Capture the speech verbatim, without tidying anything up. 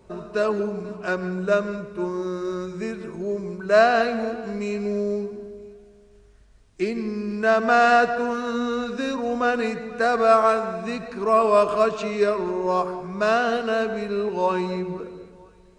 أنذرتهم أم لم تنذرهم لا يؤمنون إنما تنذر من اتبع الذكر وخشي الرحمن بالغيب